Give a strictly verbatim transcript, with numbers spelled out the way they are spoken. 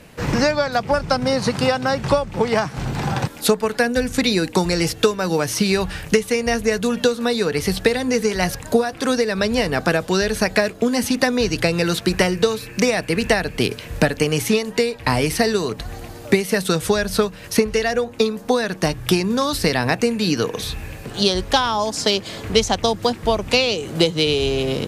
Llego a la puerta, me dice que ya no hay copo ya. Soportando el frío y con el estómago vacío, decenas de adultos mayores esperan desde las cuatro de la mañana para poder sacar una cita médica en el Hospital dos de Ate Bitarte, perteneciente a E-Salud. Pese a su esfuerzo, se enteraron en puerta que no serán atendidos. Y el caos se desató pues porque desde